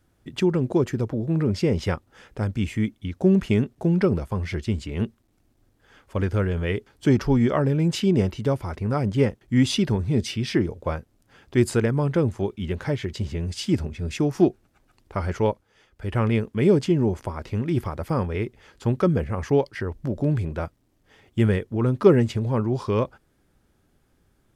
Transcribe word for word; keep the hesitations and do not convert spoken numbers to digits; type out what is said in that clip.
纠正过去的不公正现象，但必须以公平公正的方式进行。弗雷特认为，最初于二零零七年提交法庭的案件与系统性歧视有关，对此联邦政府已经开始进行系统性修复。他还说，赔偿令没有进入法庭立法的范围，从根本上说是不公平的，因为无论个人情况如何，